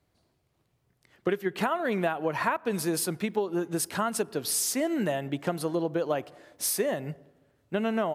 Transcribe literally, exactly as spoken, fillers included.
But if you're countering that, what happens is some people, this concept of sin then becomes a little bit like sin. No, no, no,